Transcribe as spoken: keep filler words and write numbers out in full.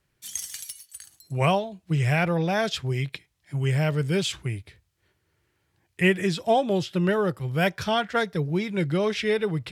Well, we had her last week, and we have her this week. It is almost a miracle. That contract that we negotiated with